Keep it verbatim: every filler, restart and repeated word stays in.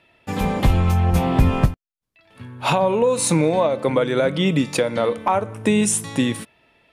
Halo semua, kembali lagi di channel Artis T V.